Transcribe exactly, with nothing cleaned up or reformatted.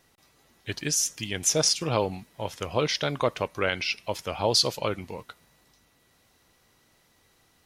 It is the ancestral home of the Holstein-Gottorp branch of the House of Oldenburg.